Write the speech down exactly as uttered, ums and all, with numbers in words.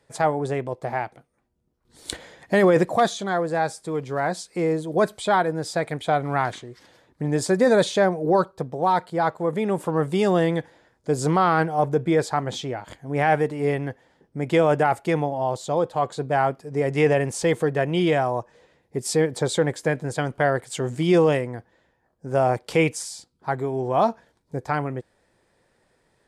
That's how it was able to happen. Anyway, the question I was asked to address is, what's pshat in the second pshat in Rashi? I mean, this idea that Hashem worked to block Yaakov Avinu from revealing the Zman of the Bias HaMashiach. And we have it in Megillah Daf Gimel also. It talks about the idea that in Sefer Daniel, it's to a certain extent in the seventh parak, it's revealing the Kates HaGeula, the time when